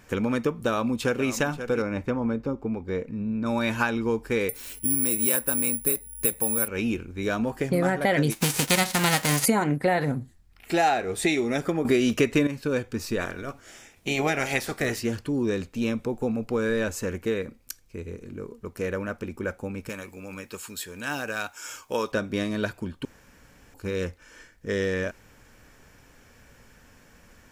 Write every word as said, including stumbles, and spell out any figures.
En el momento daba mucha risa, daba mucha pero risa. En este momento como que no es algo que inmediatamente te ponga a reír. Digamos que es sí, más... Claro, ni, ni siquiera llama la atención, claro. Claro, sí, uno es como que, ¿y qué tiene esto de especial, no? Y bueno, es eso que decías tú, del tiempo, cómo puede hacer que, que lo, lo que era una película cómica en algún momento funcionara, o también en las culturas, que... Eh,